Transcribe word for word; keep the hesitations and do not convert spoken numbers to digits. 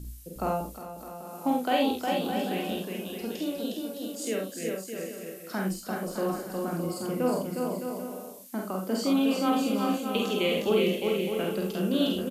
が今回時に強く感じたことなんですけど、なんか私が駅で降りた時に